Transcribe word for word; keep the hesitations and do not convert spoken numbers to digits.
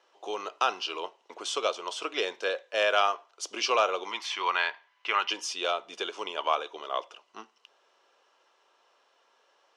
con Angelo, in questo caso il nostro cliente, era sbriciolare la convinzione che un'agenzia di telefonia vale come l'altra.